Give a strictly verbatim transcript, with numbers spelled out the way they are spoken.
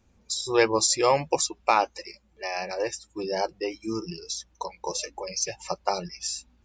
Su devoción por su patria le hará descuidar de Julius con consecuencias fatales.